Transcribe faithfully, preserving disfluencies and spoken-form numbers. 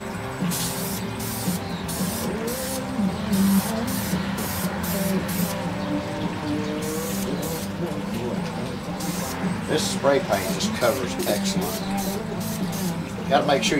This spray paint just covers excellent. Got to make sure